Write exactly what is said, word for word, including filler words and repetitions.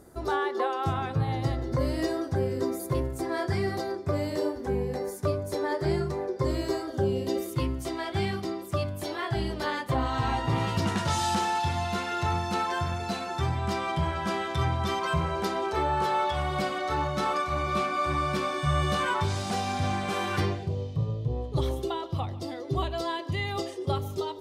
My darling, Lou, Lou, skip to my Lou, Lou, Lou, skip to my Lou, Lou, Lou, skip to my Lou, skip to my Lou, my darling. Lost my partner, what'll I do? Lost my